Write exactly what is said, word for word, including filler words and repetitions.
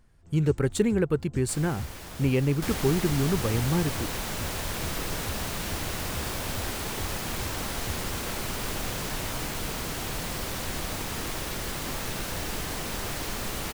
இந்த பிரச்சனைங்கள பத்தி பேசுனா நீ என்னை விட்டு போயிடுவியோன்னு பயமா இருக்கு.